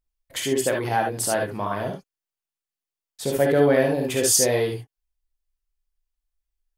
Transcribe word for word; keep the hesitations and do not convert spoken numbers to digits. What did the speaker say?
textures that we had inside of Maya. So if I go in and just say